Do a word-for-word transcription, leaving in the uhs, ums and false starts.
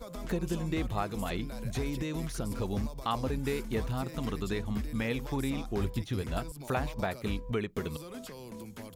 കരുതലിന്റെ ഭാഗമായി ജയ്ദേവും സംഘവും അമറിന്റെ യഥാർത്ഥ മൃതദേഹം മേൽക്കൂരയിൽ ഒളിപ്പിച്ചുവെന്ന് ഫ്ലാഷ് ബാക്കിൽ വെളിപ്പെടുന്നു.